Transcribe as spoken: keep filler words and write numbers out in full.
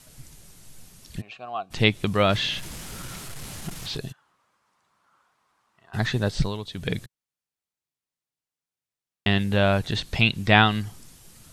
You're just gonna want to take the brush. Let's see. Actually, that's a little too big. And uh, just paint down